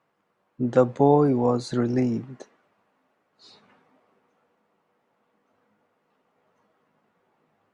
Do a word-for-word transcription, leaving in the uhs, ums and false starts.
The boy was relieved.